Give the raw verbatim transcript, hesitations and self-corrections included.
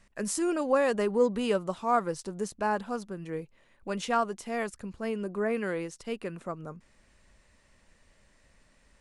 And soon aware they will be of the harvest of this bad husbandry, when shall the tares complain the granary is taken from them?